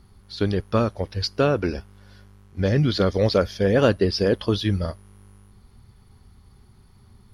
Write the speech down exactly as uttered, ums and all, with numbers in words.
Ce n'est pas contestable, mais nous avons affaire à des êtres humains.